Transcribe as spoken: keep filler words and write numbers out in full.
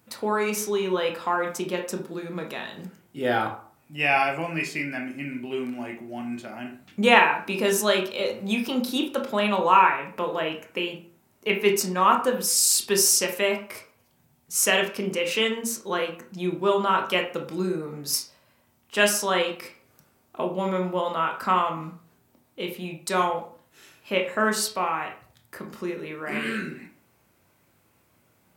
notoriously, like, hard to get to bloom again. Yeah. Yeah, I've only seen them in bloom, like, one time. Yeah, because, like, it, you can keep the plant alive, but, like, they... if it's not the specific set of conditions, like, you will not get the blooms. Just like a woman will not come if you don't hit her spot completely right.